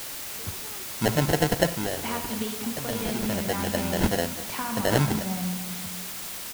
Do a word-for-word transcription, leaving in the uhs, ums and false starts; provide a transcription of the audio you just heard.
have to be completed within that day. Time